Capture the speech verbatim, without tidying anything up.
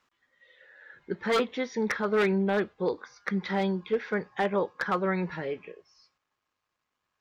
The pages in coloring notebooks contain different adult coloring pages.